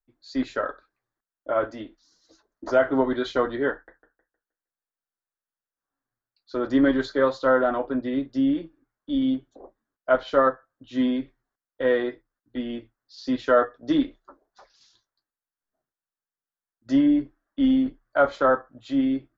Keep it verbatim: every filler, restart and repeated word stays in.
C sharp, uh, D. Exactly what we just showed you here. So the D major scale started on open D, D, E, F sharp, G, A, B, C sharp, D. D, E, F sharp, G,